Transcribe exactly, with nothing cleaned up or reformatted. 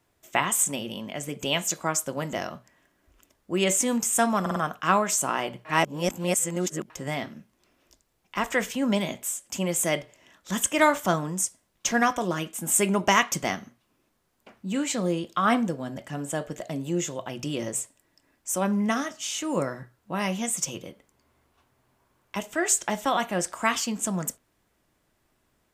fascinating as they danced across the window. We assumed someone on our side had to them. After a few minutes, Tina said, "Let's get our phones, turn out the lights, and signal back to them." Usually, I'm the one that comes up with unusual ideas, so I'm not sure why I hesitated. At first, I felt like I was crashing someone's